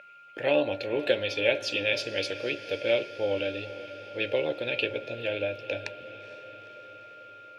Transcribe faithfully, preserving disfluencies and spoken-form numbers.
Raamatu lugemise jätsin esimese köite pealt pooleli, võib-olla kunagi võtan jälle ette.